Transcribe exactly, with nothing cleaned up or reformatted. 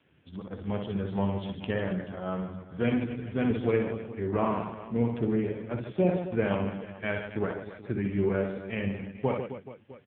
as much and as long as you can. Um, Venezuela, Iran, North Korea, assess them as threats to the U S and what